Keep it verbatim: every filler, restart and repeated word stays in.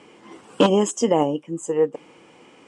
It is today considered the